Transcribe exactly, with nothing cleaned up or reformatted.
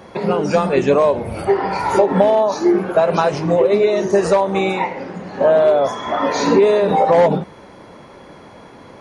اونجا هم اجرا بود. خب ما در مجموعه انتظامی یه راه